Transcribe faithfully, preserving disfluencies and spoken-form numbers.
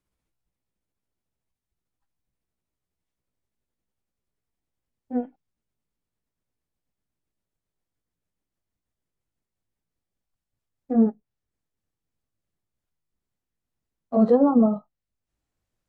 嗯嗯，哦，真的吗？